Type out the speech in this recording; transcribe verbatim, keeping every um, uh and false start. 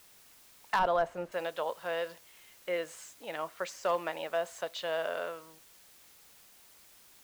adolescence and adulthood is, you know, for so many of us, such a